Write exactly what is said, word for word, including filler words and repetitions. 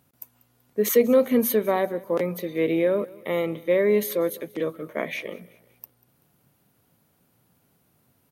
The signal can survive recording to video and various sorts of video compression.